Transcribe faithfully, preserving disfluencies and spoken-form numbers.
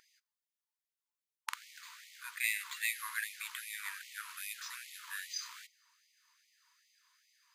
Okay, today we're going to be doing an unboxing of this.